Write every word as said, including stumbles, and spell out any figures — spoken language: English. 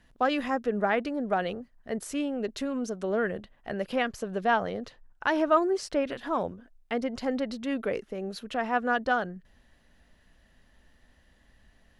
While you have been riding and running, and seeing the tombs of the learned, and the camps of the valiant, I have only stayed at home, and intended to do great things which I have not done.